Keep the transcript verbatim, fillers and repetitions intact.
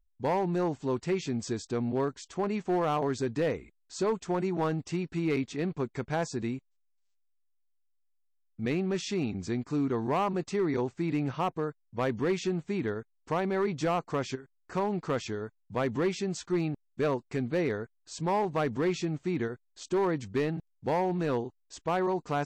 Ball mill flotation system works twenty-four hours a day, so twenty-one T P H input capacity. Main machines include a raw material feeding hopper, vibration feeder, primary jaw crusher, cone crusher, vibration screen, belt conveyor, small vibration feeder, storage bin, ball mill, spiral class